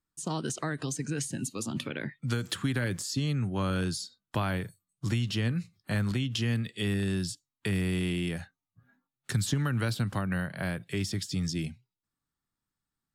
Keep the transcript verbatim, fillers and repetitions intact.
saw this article's existence was on Twitter. The tweet I had seen was by Li Jin, and Li Jin is a consumer investment partner at A sixteen Z.